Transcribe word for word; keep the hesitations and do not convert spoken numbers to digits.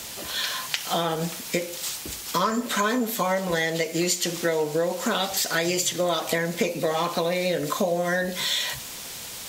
Um, it, on prime farmland that used to grow row crops, I used to go out there and pick broccoli and corn.